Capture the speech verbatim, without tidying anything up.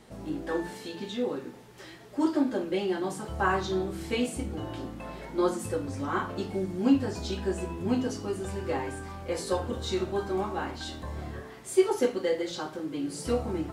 Então fique de olho. Curtam também a nossa página no Facebook. Nós estamos lá e com muitas dicas e muitas coisas legais. É só curtir o botão abaixo. Se você puder deixar também o seu comentário,